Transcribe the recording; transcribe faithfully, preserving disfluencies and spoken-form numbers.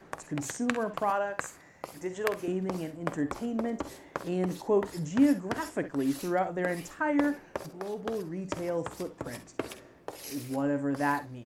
consumer products, digital gaming and entertainment, and, quote, geographically throughout their entire global retail footprint, whatever that means.